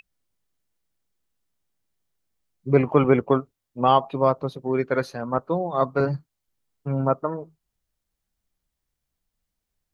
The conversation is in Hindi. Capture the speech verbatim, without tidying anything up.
बिल्कुल बिल्कुल, मैं आपकी बातों से पूरी तरह सहमत हूँ। अब मतलब